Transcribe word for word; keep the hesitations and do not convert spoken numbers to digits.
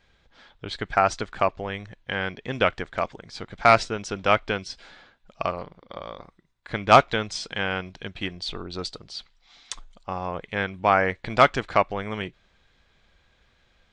There's capacitive coupling and inductive coupling. So capacitance, inductance, uh, uh, conductance, and impedance or resistance. Uh, and by conductive coupling, let me